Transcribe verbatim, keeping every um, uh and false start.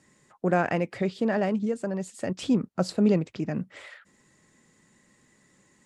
oder eine Köchin allein hier, sondern es ist ein Team aus Familienmitgliedern.